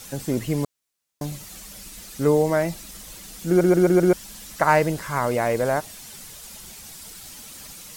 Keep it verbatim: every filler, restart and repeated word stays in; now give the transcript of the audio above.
หนังสือพิมพ์รู้ไหมเรือเรือเรือกลายเป็นข่าวใหญ่ไปแล้ว